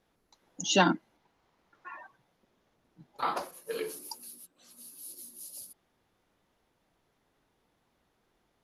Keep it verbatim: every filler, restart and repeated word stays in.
Já. Tá, beleza.